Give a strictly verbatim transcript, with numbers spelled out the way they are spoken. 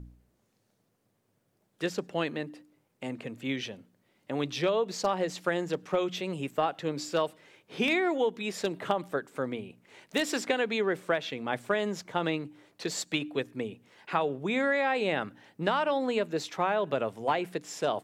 Disappointment and confusion. And when Job saw his friends approaching, he thought to himself, here will be some comfort for me. This is going to be refreshing. My friends coming to speak with me. How weary I am, not only of this trial, but of life itself.